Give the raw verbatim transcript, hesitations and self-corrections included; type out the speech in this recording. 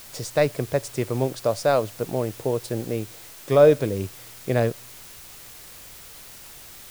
to stay competitive amongst ourselves, but more importantly, globally, you know,